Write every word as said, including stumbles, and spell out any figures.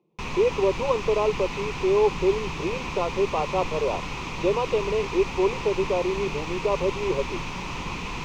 એક વધુ અંતરાલ પછી તેઓ ફિલ્મ ડ્રીમ્સ સાથે પાછા ફર્યા, જેમાં તેમણે એક પોલીસ અધિકારીની ભૂમિકા ભજવી હતી.